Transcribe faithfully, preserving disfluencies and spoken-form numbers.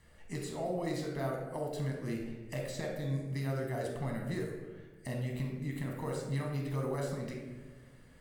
It's always about ultimately accepting the other guy's point of view. And you can, you can of course, you don't need to go to Wesleyan to